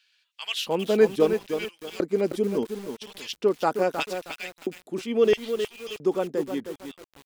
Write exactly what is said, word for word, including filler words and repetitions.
আমার সন্তানের জন্ম কেনার জন্য যথেষ্ট টাকা খুব খুশি মনে দোকানটায় গিয়ে